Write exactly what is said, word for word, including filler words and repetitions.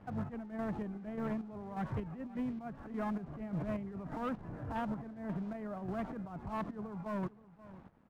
African-American mayor in Little Rock. It didn't mean much to you on this campaign. You're the first African-American mayor elected by popular vote.